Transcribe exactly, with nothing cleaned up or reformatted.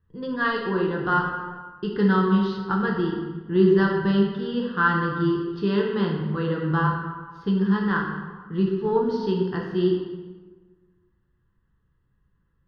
ꯅꯤꯡꯉꯥꯏ ꯑꯣꯏꯔꯕ ꯏꯀꯣꯅꯣꯃꯤꯁꯠ ꯑꯃꯗꯤ ꯔꯤꯖꯔꯚ ꯕꯦꯡꯛꯀꯤ ꯍꯥꯟꯅꯒꯤ ꯆꯦꯔꯃꯦꯟ ꯑꯣꯏꯔꯝꯕ ꯁꯤꯡꯍꯅ ꯔꯤꯐꯣꯔꯃꯁꯤꯡ ꯑꯁꯤ